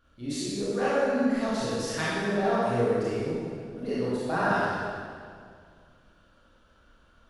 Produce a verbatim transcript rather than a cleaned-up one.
You see the railway cutters hanging about here a deal, and it looks bad.